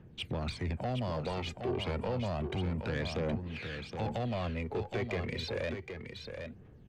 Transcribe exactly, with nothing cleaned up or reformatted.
vaan siihen omaan vastuuseen, omaan tunteeseen, omaan niin kuin tekemiseen.